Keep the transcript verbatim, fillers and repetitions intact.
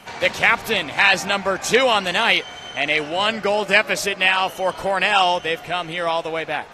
The captain has number two on the night, and a one-goal deficit now for Cornell. They've come here all the way back.